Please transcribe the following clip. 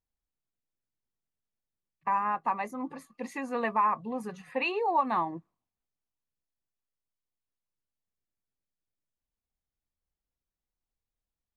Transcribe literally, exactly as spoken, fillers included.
Ah, tá, mas não pre- precisa levar blusa de frio ou não?